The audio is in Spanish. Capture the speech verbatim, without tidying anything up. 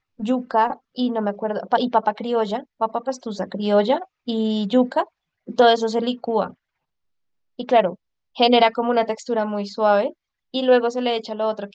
yuca y no me acuerdo, pa- y papa criolla, papa pastusa criolla y yuca, todo eso se licúa y claro, genera como una textura muy suave y luego se le echa lo otro